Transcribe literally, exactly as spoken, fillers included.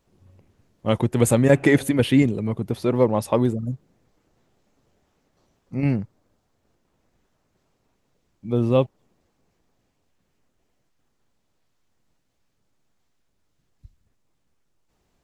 انا كنت بسميها كي اف سي ماشين لما كنت في سيرفر مع اصحابي زمان. امم. بالظبط.